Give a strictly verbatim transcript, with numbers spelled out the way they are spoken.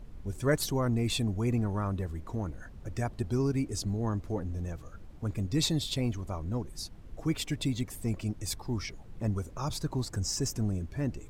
With threats to our nation waiting around every corner, adaptability is more important than ever. When conditions change without notice, quick strategic thinking is crucial. And with obstacles consistently impending,